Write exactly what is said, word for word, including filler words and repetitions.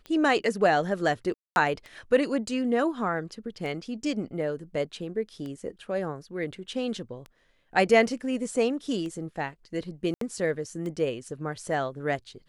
He might as well have left it wide, but it would do no harm to pretend he didn't know the bedchamber keys at Troyon's were interchangeable. Identically the same keys, in fact, that had been in service in the days of Marcel the Wretched.